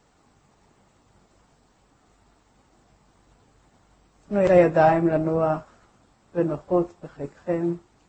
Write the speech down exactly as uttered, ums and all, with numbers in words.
תנו אל הידיים לנוח בנוחות בחיקכם.